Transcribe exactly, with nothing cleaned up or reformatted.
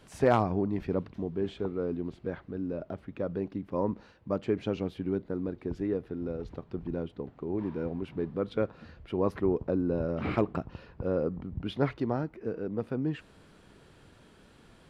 ساعة هوني في ربط مباشر اليوم صباح من افريكا بانكينج فهم، بعد شوي باش نرجعوا ستوديوهاتنا المركزية في الستارت اب فيلاج. دونك هوني دايوغ مش بعيد برشا باش نواصلوا الحلقة. باش نحكي معاك ما فماش